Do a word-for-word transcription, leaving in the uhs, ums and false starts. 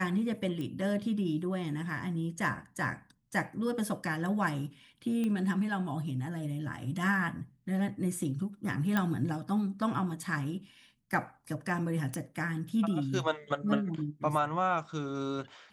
การที่จะเป็นลีดเดอร์ที่ดีด้วยนะคะอันนี้จากจากจากด้วยประสบการณ์และวัยที่มันทำให้เรามองเห็นอะไรหลายๆด้านและในสิ่งทุกอย่างที่เราเหมือนเราต้องต้องเอามาใช้กับกับการบริหารจัดการที่ดีก็คือมันมันมันประมาณว่าคือ